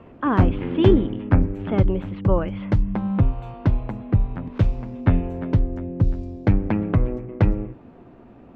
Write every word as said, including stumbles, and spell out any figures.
"I see," said Missus Boyce.